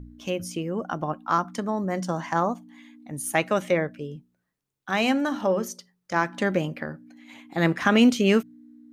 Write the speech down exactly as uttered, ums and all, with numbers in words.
educates you about optimal mental health and psychotherapy. I am the host, Doctor Banker, and I'm coming to you